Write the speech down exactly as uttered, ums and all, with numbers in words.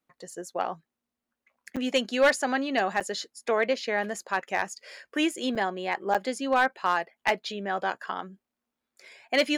practice as well. If you think you or someone you know has a sh- story to share on this podcast, please email me at lovedasyouarepod at gmail dot com. And if you